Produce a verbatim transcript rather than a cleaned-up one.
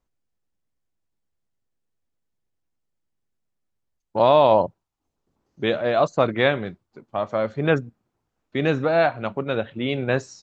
اه، بيأثر جامد. ف- ففي ناس في ناس بقى، احنا كنا داخلين ناس